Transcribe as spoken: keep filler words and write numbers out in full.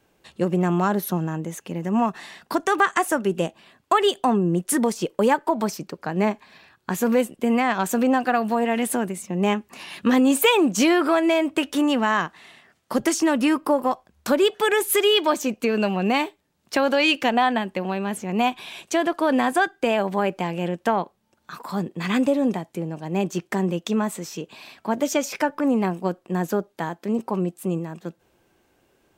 呼び名もあるそうなんですけれども、言葉遊びでオリオン、三つ星、親子星とかね、遊べてね、遊びながら覚えられそうですよね。まあにせんじゅうごねん的には今年の流行語トリプルスリー星っていうのもね、ちょうどいいかななんて思いますよね。ちょうどこうなぞって覚えてあげると、あ、こう並んでるんだっていうのがね実感できますし、こう私は四角になごなぞった後にこう三つになぞって